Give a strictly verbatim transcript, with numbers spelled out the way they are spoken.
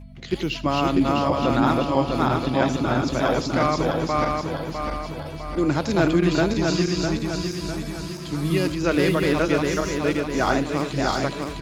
Kritisch waren auch danach auch nach den ersten ein, zwei Ausgaben. Nun hatte natürlich dann dieses Turnier dieser Labour Cup ja einfach